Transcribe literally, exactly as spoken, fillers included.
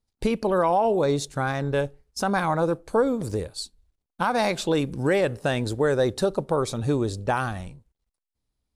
People are always trying to somehow or another prove this. I've actually read things where they took a person who was dying